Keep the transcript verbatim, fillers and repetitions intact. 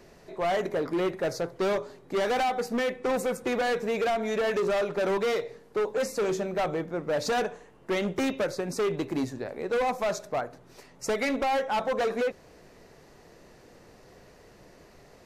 Required calculate कर सकते हो कि अगर आप इसमें दो सौ पचास by three gram urea dissolve करोगे तो इस सॉल्यूशन का वेपर प्रेशर बीस परसेंट से डिक्रीज हो जाएगा। तो वह फर्स्ट पार्ट। सेकंड पार्ट आपको कैलकुलेट